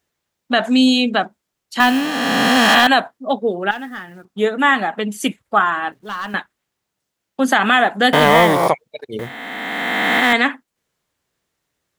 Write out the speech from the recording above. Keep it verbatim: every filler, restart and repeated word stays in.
แบบมีแบบชั้นแบบโอ้โหร้านอาหารแบบเยอะมากอ่ะเป็นสิบกว่าร้านอ่ะคุณสามารถแบบเลือกอ่ากินได้เลยส่งมาถึงอะไรนะ